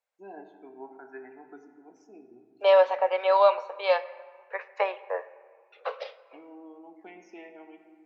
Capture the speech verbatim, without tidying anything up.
É, acho que eu vou fazer a mesma coisa que você, né? Meu, essa academia eu amo, sabia? Perfeita. Eu não conhecia realmente.